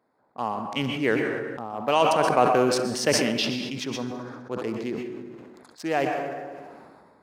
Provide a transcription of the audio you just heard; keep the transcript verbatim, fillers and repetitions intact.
um, in here, uh, but I'll talk about those in a second and show you each of them what they do. So yeah, I